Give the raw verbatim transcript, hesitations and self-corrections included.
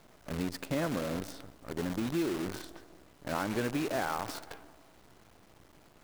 And these cameras are going to be used, and I'm going to be asked